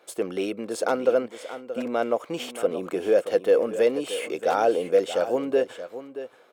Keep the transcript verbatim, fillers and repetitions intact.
aus dem Leben des anderen, die man noch nicht von ihm gehört hätte, und wenn ich, egal in welcher Runde,